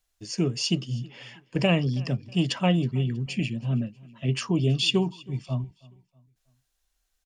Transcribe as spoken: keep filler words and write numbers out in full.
色系敌，不但以等地差异为由拒绝他们，还出言羞辱对方。